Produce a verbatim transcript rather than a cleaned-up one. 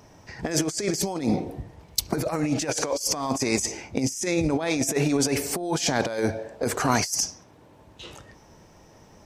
And as we'll see this morning, we've only just got started in seeing the ways that he was a foreshadow of Christ.